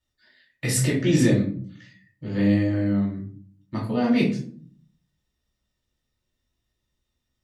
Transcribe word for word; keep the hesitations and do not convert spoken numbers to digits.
אסקפיזם. ומה קורה עמית?